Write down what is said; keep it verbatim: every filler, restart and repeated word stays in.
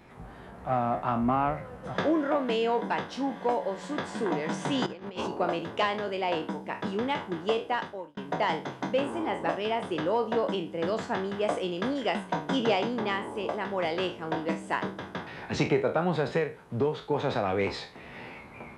Uh, amar. Un Romeo, Pachuco o Sud-Sutter, sí, el México-americano de la época, y una Julieta oriental vencen las barreras del odio entre dos familias enemigas y de ahí nace la moraleja universal. Así que tratamos de hacer dos cosas a la vez.